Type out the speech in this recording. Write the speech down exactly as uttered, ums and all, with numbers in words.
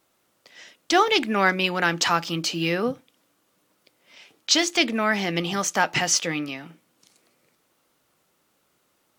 Don't ignore me when I'm talking to you. Just ignore him and he'll stop pestering you.